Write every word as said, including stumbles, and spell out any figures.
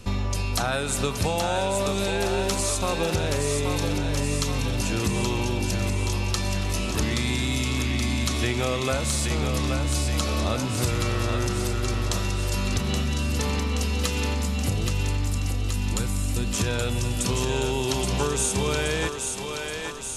As the voice of an angel breathing a lesson unheard, with the gentle persuasion